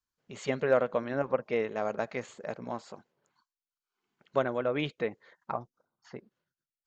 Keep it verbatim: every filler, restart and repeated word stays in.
Y siempre lo recomiendo porque la verdad que es hermoso. Bueno, vos lo viste. Ah, sí.